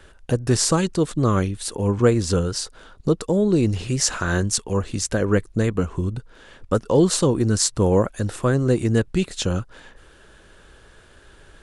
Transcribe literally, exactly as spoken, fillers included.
At the sight of knives or razors, not only in his hands or his direct neighborhood, but also in a store and finally in a picture,